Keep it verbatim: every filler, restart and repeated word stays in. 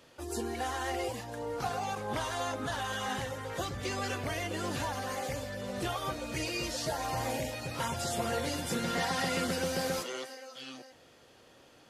Tonight, oh my mind, hook you at a brand new high. Don't be shy, I just wanna live tonight.